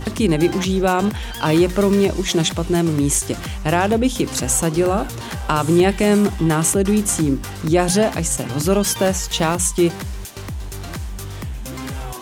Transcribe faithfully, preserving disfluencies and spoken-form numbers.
Taky nevyužívám a je pro mě už na špatném místě. Ráda bych ji přesadila a v nějakém následujícím jaře, až se rozroste z části